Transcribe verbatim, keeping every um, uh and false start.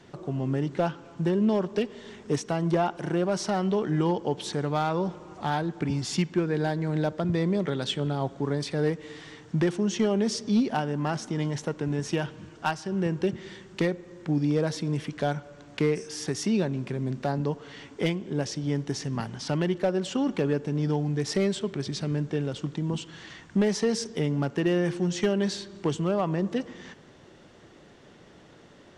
como América del Norte están ya rebasando lo observado al principio del año en la pandemia en relación a ocurrencia de defunciones, y además tienen esta tendencia ascendente que pudiera significar que se sigan incrementando en las siguientes semanas. América del Sur, que había tenido un descenso precisamente en los últimos meses en materia de defunciones, pues nuevamente